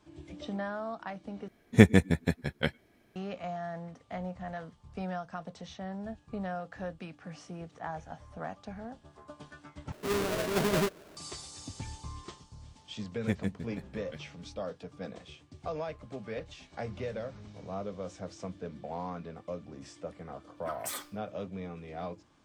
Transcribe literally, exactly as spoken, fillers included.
Janelle, I think, is and any kind of female competition, you know, could be perceived as a threat to her. She's been a complete bitch from start to finish. A likable bitch. I get her. A lot of us have something blonde and ugly stuck in our craw. Not ugly on the outside.